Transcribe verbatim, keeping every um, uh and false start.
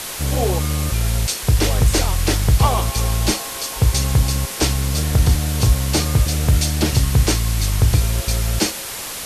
four, one stop, uh.